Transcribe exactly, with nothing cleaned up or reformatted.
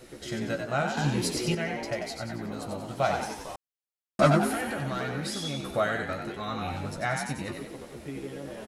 that allows you to use T ninety-Text on your Windows mobile device. A friend of mine recently inquired about the Omnium and was asking if